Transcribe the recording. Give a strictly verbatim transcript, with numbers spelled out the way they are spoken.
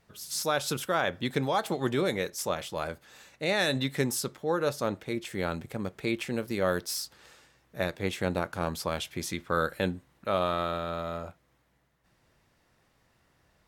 slash subscribe. You can watch what we're doing at slash live, and you can support us on Patreon. Become a patron of the arts at patreon.com slash PCPer. And uh,